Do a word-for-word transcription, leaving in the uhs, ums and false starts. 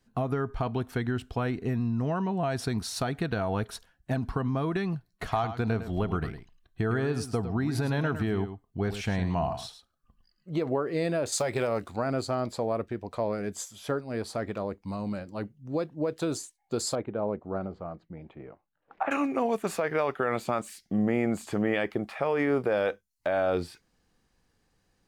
other public figures play in normalizing psychedelics and promoting cognitive, cognitive liberty. liberty. Here, Here is, is the, the Reason interview with, with Shane Moss. Yeah, we're in a psychedelic renaissance. A lot of people call it. It's certainly a psychedelic moment. Like, what, what does the psychedelic renaissance mean to you? I don't know what the psychedelic renaissance means to me. I can tell you that as